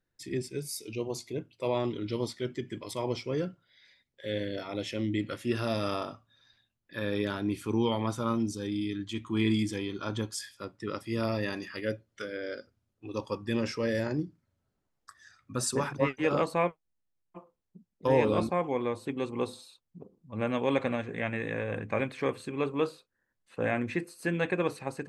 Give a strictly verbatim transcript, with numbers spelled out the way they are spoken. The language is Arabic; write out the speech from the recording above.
سي اس اس، جافا سكريبت. طبعا الجافا سكريبت بتبقى صعبة شوية، آه، علشان بيبقى فيها آه، يعني فروع مثلا زي الجي كويري زي الاجاكس، فبتبقى فيها يعني حاجات آه، متقدمة شوية يعني. بس واحدة هي واحدة. الأصعب هي اه يعني الأصعب ولا سي بلس بلس؟ ولا أنا بقول لك أنا يعني آه، اتعلمت شوية في سي بلس بلس، فيعني مشيت سنة كده بس حسيت